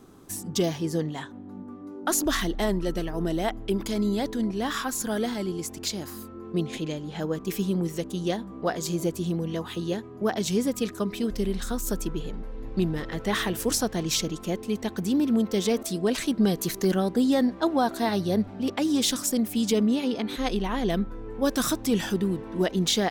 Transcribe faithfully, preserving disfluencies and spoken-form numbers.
جاهز له. أصبح الآن لدى العملاء إمكانيات لا حصر لها للاستكشاف من خلال هواتفهم الذكية وأجهزتهم اللوحية وأجهزة الكمبيوتر الخاصة بهم، مما أتاح الفرصة للشركات لتقديم المنتجات والخدمات افتراضياً أو واقعياً لأي شخص في جميع أنحاء العالم، وتخطي الحدود وإنشاء